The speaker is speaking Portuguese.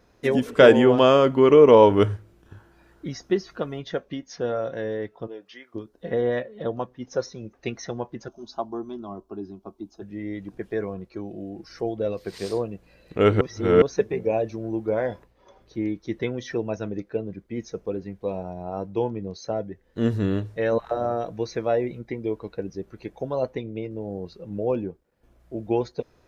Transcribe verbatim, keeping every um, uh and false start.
Eu, que ficaria eu, uma gororoba. especificamente a pizza, é, quando eu digo, é, é uma pizza assim, tem que ser uma pizza com sabor menor, por exemplo, a pizza de, de pepperoni, que o, o show dela é pepperoni. Aham. Se você pegar de um lugar que, que tem um estilo mais americano de pizza, por exemplo, a, a Domino's, sabe? Uhum. Ela, você vai entender o que eu quero dizer, porque como ela tem menos molho, o gosto é